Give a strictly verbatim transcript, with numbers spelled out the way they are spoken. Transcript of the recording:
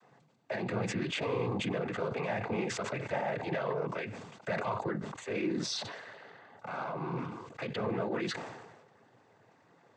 and going through the change, you know, developing acne, stuff like that, you know, like that awkward phase. Um, I don't know what he's